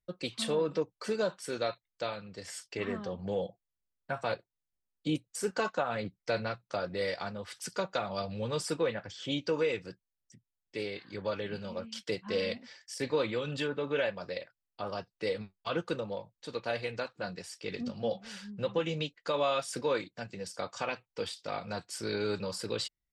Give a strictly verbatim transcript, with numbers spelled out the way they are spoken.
時ちょうはい。どくがつだったんですけれはい。ども、なんかいつかかん行った中で、あのふつかかんはものすごいなんかヒートウェーブって呼ばれるのが来へえ、てて、はい。すごいよんじゅうどぐらいまで上がって、歩くのもちょっと大変だったんですけれうんうんども、うんうんうん。残りみっかはすごい、なんていうんですか、カラッとした夏の過ごし